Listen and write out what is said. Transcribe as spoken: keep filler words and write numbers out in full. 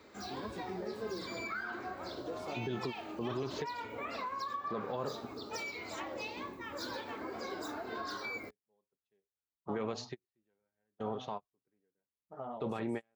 बिल्कुल मतलब से मतलब और बहुत अच्छे व्यवस्थित सी जगह है, जो साफ सुथरी जगह है। तो भाई मैं